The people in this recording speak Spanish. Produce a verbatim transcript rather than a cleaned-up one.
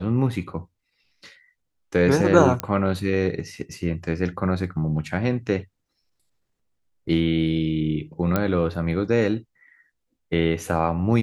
es un músico. Entonces él ¿Verdad? conoce, sí, sí, entonces él conoce como mucha gente y uno de los amigos de él eh, estaba muy